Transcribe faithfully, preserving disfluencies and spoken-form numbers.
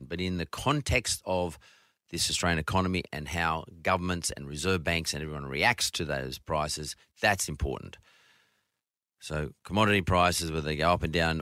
But in the context of this Australian economy and how governments and reserve banks and everyone reacts to those prices, that's important. So commodity prices, whether they go up and down